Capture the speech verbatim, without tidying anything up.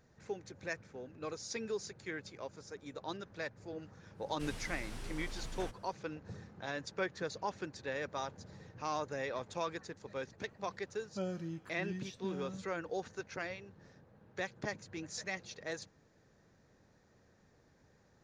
Platform to platform, not a single security officer either on the platform or on the train. Commuters talk often and spoke to us often today about how they are targeted for both pickpocketers and people who are thrown off the train, backpacks being snatched as